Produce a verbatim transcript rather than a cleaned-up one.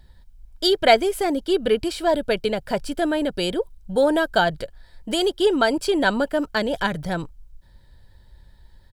ఈ ప్రదేశానికి బ్రిటిష్ వారు పెట్టిన ఖచ్చితమైన పేరు బోనా కార్డ్, దీనికి మంచి నమ్మకం అని అర్థం.